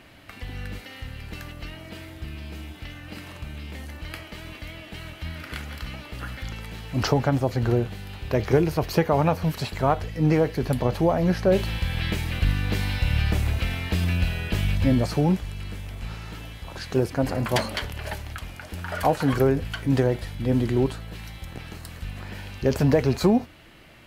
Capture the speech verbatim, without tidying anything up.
Und schon kann es auf den Grill. Der Grill ist auf ca. hundertfünfzig Grad indirekte Temperatur eingestellt. Ich nehme das Huhn und stelle es ganz einfach auf den Grill indirekt neben die Glut. Jetzt den Deckel zu